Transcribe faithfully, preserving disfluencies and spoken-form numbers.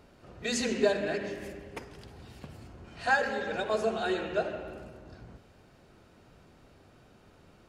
Bizim dernek her yıl Ramazan ayında